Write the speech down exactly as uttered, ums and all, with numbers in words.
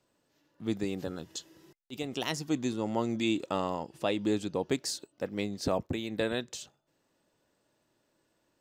with the internet. You can classify this among the uh, five basic topics. That means uh, pre-internet,